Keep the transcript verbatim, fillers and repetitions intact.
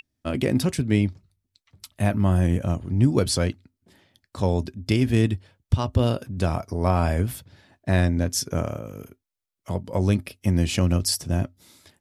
uh, get in touch with me at my uh, new website called david papa dot live. And that's, uh, I'll, I'll link in the show notes to that.